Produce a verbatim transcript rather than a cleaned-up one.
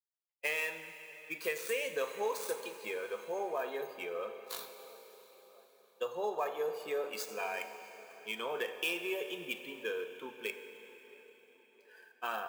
And we can say the whole circuit here, the whole wire here, the whole wire here is like, you know, the area in between the two plates. Ah,